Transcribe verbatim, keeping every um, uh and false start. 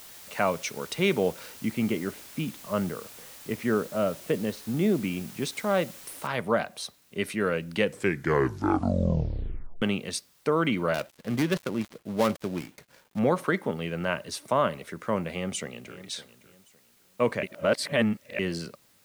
couch or table, you can get your feet under. If you're a fitness newbie, just try five reps. If you're a get fit guy, many is thirty reps, and do this at least once a week. More frequently than that is fine if you're prone to hamstring injuries. Okay, that's ten is